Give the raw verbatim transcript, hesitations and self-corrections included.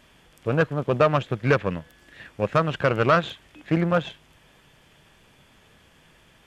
Τον έχουμε κοντά μας στο τηλέφωνο. Ο Θάνος Καρβελάς, φίλοι μας,